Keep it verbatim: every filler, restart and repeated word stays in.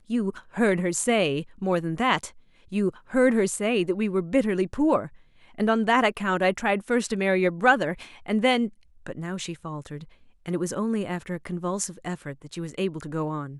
You heard her say more than that. You heard her say that we were bitterly poor, and on that account I tried first to marry your brother, and then—" But now she faltered, and it was only after a convulsive effort that she was able to go on.